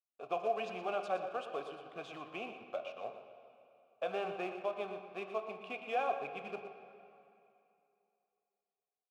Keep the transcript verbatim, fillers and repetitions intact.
The whole reason you went outside in the first place was because you were being professional, and then they fucking, they fucking kick you out. They give you the